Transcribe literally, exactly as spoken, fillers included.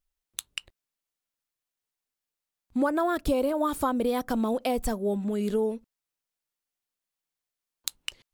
Mwana wa kere wa family ya Kamau etagwo Muiru.